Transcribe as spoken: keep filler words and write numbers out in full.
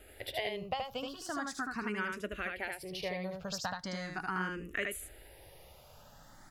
And Beth, thank you so much for coming on to the podcast and sharing your perspective. Um, it's